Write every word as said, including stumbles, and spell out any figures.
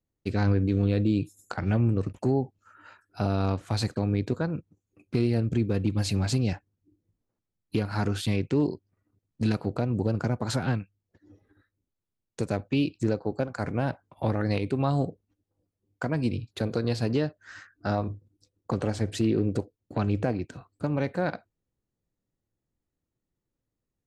di Kang Deddy Mulyadi, karena menurutku uh, vasektomi itu kan pilihan pribadi masing-masing ya, yang harusnya itu dilakukan bukan karena paksaan, tetapi dilakukan karena orangnya itu mau. Karena gini, contohnya saja um, kontrasepsi untuk wanita gitu, kan mereka